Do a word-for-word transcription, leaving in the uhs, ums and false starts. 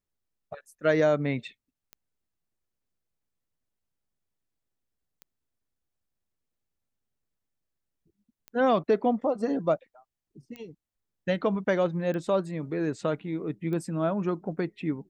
Pra distrair a mente. Não, tem como fazer. ba- Sim, tem como pegar os mineiros sozinho, beleza. Só que eu digo assim, não é um jogo competitivo.